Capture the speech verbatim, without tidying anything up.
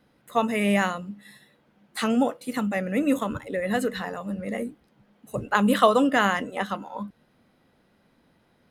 ความพยายามทั้งหมดที่ทำไปมันไม่มีความหมายเลยถ้าสุดท้ายแล้วมันไม่ได้ผลตามที่เขาต้องการอย่างเงี้ยค่ะหมอ